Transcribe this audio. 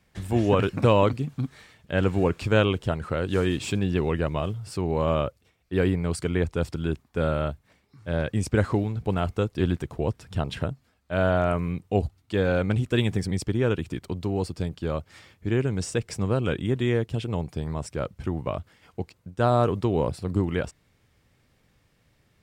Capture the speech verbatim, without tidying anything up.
vår dag eller vår kväll kanske. Jag är tjugonio år gammal, så uh, jag är inne och ska leta efter lite uh, inspiration på nätet. Jag är lite kåt kanske. Um, och, uh, men hittar ingenting som inspirerar riktigt. Och då så tänker jag, hur är det med sexnoveller? Är det kanske någonting man ska prova? Och där och då så googlar jag